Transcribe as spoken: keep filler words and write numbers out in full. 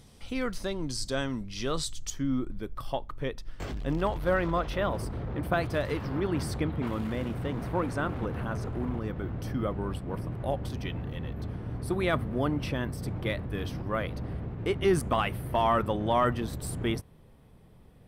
pared things down just to the cockpit and not very much else. In fact, uh, it's really skimping on many things. For example, it has only about two hours worth of oxygen in it. So we have one chance to get this right. It is by far the largest space